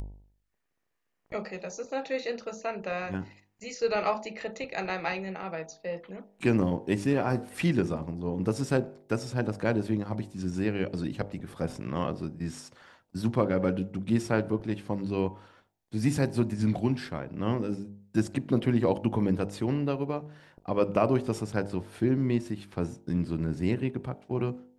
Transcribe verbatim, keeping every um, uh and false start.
Okay, das ist natürlich interessant. Da Ja. siehst du dann auch die Kritik an deinem eigenen Arbeitsfeld, ne? Genau, ich sehe halt viele Sachen so und das ist halt, das ist halt das Geile, deswegen habe ich diese Serie, also ich habe die gefressen, ne? Also die ist super geil, weil du, du gehst halt wirklich von so, du siehst halt so diesen Grundschein, ne? Es, es gibt natürlich auch Dokumentationen darüber, aber dadurch, dass das halt so filmmäßig vers- in so eine Serie gepackt wurde,